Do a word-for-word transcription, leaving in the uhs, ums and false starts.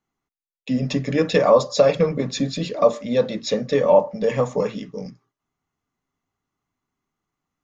Die integrierte Auszeichnung bezieht sich auf eher dezente Arten der Hervorhebung.